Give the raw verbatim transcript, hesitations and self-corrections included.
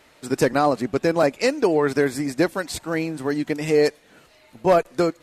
the technology. But then, like, indoors, there's these different screens where you can hit. But the